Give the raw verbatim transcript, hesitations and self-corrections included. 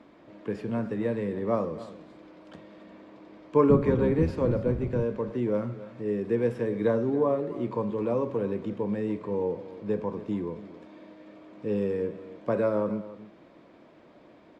presión arterial elevados. Por lo que el regreso a la práctica deportiva eh, debe ser gradual y controlado por el equipo médico deportivo. Eh, para